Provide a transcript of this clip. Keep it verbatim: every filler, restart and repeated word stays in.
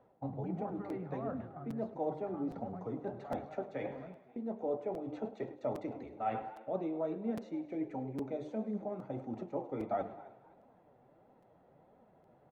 唔好將其定邊一個將會同佢一齊出席，邊一個將會出席就職典禮。我哋為呢一次最重要嘅雙邊關係付出咗巨大